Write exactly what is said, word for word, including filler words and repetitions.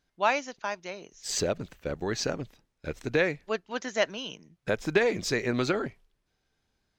Why is it five days? seventh, February seventh. That's the day. What What does that mean? That's the day in, in Missouri.